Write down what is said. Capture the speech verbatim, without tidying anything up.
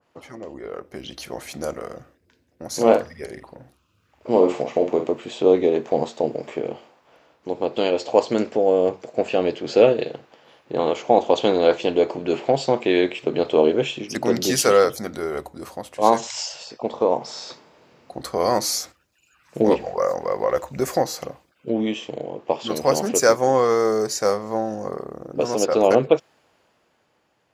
Confirme, oui, euh, le P S G qui va en finale, euh, on s'est Ouais, régalé, quoi. ouais, franchement, on pouvait pas plus se régaler pour l'instant. Donc, euh, donc maintenant, il reste trois semaines pour, euh, pour confirmer tout ça. Et, et on a- je crois en trois semaines, on a la finale de la Coupe de France hein, qui, est- qui va bientôt arriver, si je dis C'est pas de contre qui, ça, bêtises. la finale de la Coupe de France, tu sais? Reims, c'est contre Reims. Contre Reims. Ouais, Oui, bon, on va, on va avoir la Coupe de France, alors. oui, si on part si Dans on trois fait un semaines, flop. c'est avant... euh, c'est avant... euh, Bah, Non, non, ça c'est m'étonnerait après. même pas